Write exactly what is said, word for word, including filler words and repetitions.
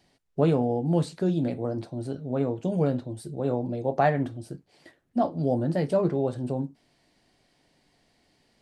我有墨西哥裔美国人同事，我有中国人同事，我有美国白人同事。那我们在交流的过程中，